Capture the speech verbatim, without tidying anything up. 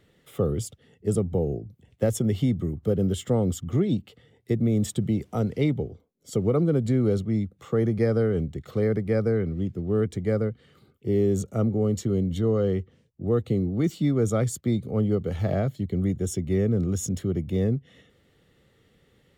First is a bold. That's in the Hebrew, but in the Strong's Greek, it means to be unable. So what I'm going to do as we pray together and declare together and read the word together is I'm going to enjoy working with you as I speak on your behalf. You can read this again and listen to it again.